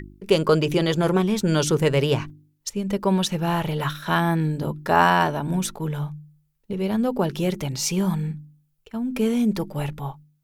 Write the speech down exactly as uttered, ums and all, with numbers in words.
que en condiciones normales no sucedería. Siente cómo se va relajando cada músculo, liberando cualquier tensión que aún quede en tu cuerpo.